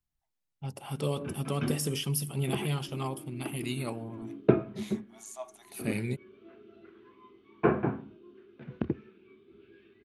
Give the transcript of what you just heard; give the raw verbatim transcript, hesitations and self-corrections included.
هت- هتقعد هتقعد تحسب الشمس في أنهي ناحية عشان أقعد في الناحية دي أو بالظبط كده. فاهمني؟